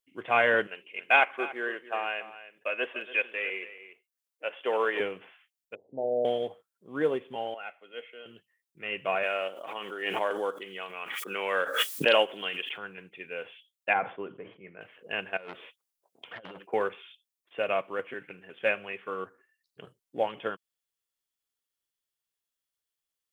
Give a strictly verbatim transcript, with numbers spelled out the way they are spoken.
retired and then came back for a period of time. But this is just a a story of a small, really small acquisition made by a hungry and hardworking young entrepreneur that ultimately just turned into this absolute behemoth and has, has of course, set up Richard and his family for you know, long-term